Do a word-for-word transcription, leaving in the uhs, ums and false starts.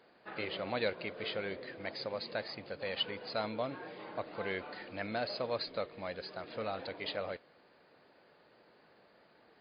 és a magyar képviselők megszavazták szinte teljes létszámban, akkor ők nemmel szavaztak, majd aztán fölálltak és elhagyták.